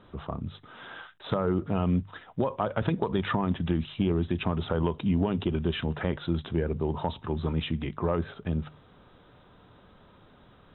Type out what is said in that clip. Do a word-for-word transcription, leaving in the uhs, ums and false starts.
the funds. So um, what I, I think what they're trying to do here is they're trying to say, look, you won't get additional taxes to be able to build hospitals unless you get growth, and